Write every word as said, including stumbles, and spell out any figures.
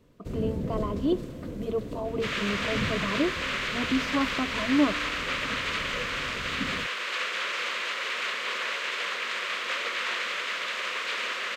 लिङ्कका लागि मेरो पौडी खेल्ने कौशलबारे म विश्वस्त छैन।